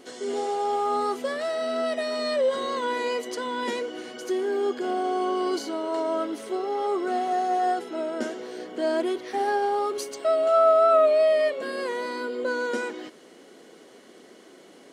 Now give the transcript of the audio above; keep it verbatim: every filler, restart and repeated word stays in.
More than a lifetime still goes on forever, that it helps to